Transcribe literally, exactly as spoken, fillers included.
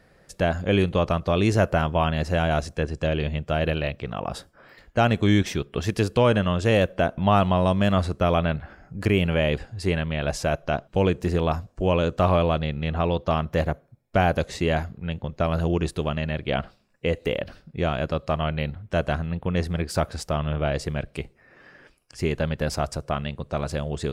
sitä öljyntuotantoa lisätään vaan, ja se ajaa sitten sitä öljyn hintaa edelleenkin alas. Tämä on niin kuin yksi juttu. Sitten se toinen on se, että maailmalla on menossa tällainen green wave siinä mielessä, että poliittisilla puolilla tahoilla niin, niin halutaan tehdä päätöksiä niin kuin tällaisen uudistuvan energian eteen. Ja, ja tota noin, niin tätähän niin kuin esimerkiksi Saksasta on hyvä esimerkki siitä, miten satsataan niin kuin tällaiseen